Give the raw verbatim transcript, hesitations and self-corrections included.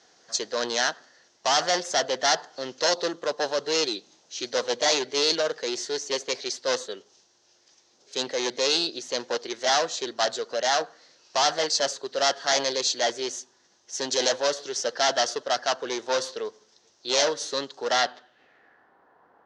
Macedonia, Pavel s-a dedat în totul propovăduirii și dovedea iudeilor că Iisus este Hristosul. Fiindcă iudeii îi se împotriveau și îl bagiocoreau, Pavel și-a scuturat hainele și le-a zis: sângele vostru să cadă asupra capului vostru, eu sunt curat.